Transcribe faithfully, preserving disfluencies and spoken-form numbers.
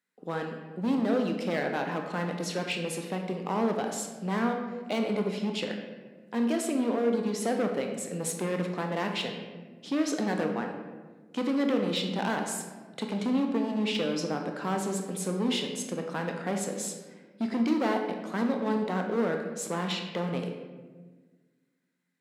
One, we know you care about how climate disruption is affecting all of us, now and into the future. I'm guessing you already do several things in the spirit of climate action. Here's another one. Giving a donation to us to continue bringing you shows about the causes and solutions to the climate crisis. You can do that at climate one dot org slash donate.